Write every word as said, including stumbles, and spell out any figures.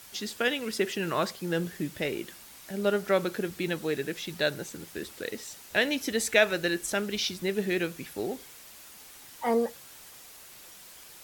She's phoning reception and asking them who paid. A lot of drama could have been avoided if she'd done this in the first place. Only to discover that it's somebody she's never heard of before. And